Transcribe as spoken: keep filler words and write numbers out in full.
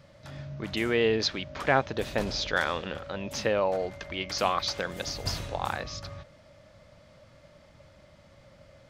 What we do is we put out the defense drone until we exhaust their missile supplies.